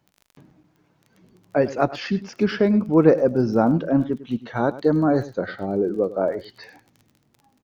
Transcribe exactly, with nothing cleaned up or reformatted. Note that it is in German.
Als Abschiedsgeschenk wurde er besandt ein Replikat der Meisterschale überreicht.